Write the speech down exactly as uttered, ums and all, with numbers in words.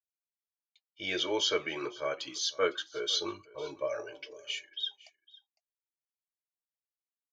He has also been the party's spokesperson on environmental issues.